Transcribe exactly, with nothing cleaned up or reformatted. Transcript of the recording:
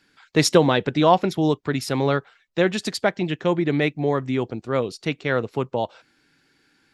They still might, but the offense will look pretty similar. They're just expecting Jacoby to make more of the open throws, take care of the football.